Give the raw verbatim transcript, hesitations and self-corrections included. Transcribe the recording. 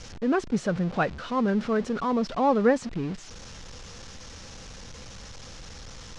It must be something quite common, for it's in almost all the recipes.